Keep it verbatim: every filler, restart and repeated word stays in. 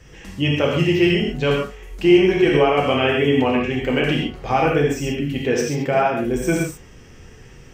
ये तभी दिखेगी जब केंद्र के द्वारा बनाई गई मॉनिटरिंग कमेटी भारत एनसीएपी की टेस्टिंग का एनालिसिस